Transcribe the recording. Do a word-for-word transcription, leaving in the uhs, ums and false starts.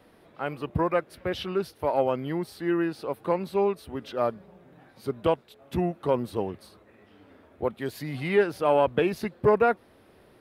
I'm the product specialist for our new series of consoles, which are the Dot two consoles. What you see here is our basic product.